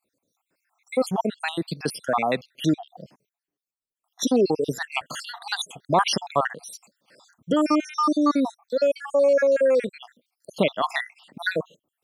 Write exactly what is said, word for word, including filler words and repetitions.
Here's one way to describe Juul. Juul is an accomplished martial artist. Boo! Okay, okay.